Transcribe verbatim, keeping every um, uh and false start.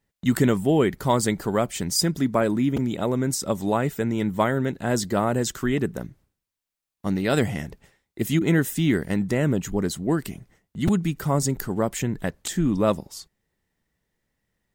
You can avoid causing corruption simply by leaving the elements of life and the environment as God has created them. On the other hand, if you interfere and damage what is working, you would be causing corruption at two levels.